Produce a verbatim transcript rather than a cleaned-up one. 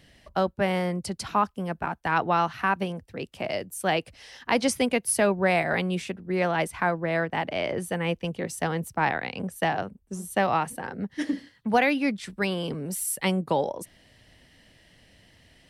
open to talking about that while having three kids. Like, I just think it's so rare, and you should realize how rare that is. And I think you're so inspiring. So this is so awesome. What are your dreams and goals?